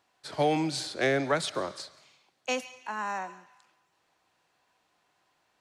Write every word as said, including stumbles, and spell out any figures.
homes and restaurants. Es, uh,